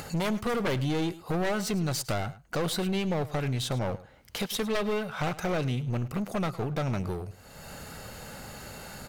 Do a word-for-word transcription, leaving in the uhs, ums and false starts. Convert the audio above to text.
नेमफोर बायदियै हौवा जिमनास्टा गावसोरनि मावफारिनि समाव खेबसेब्लाबो हा थालानि मोनफ्रोम खनाखौ दांनांगौ।